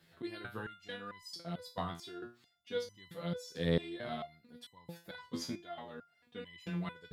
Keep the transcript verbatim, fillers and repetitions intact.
We had a very generous uh, sponsor just give us a, um, a twelve thousand dollars donation. One of the